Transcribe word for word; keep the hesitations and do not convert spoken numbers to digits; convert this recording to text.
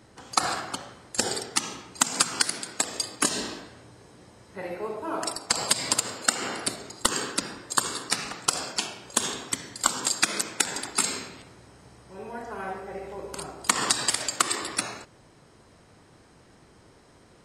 Petticoat pump. One more time, petticoat pump.